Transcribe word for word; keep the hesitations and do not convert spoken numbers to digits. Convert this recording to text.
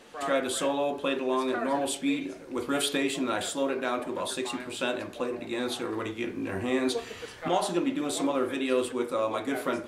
Tried the solo, played along at normal speed with Riff Station, and I slowed it down to about sixty percent and played it again so everybody get it in their hands. I'm also going to be doing some other videos with uh, my good friend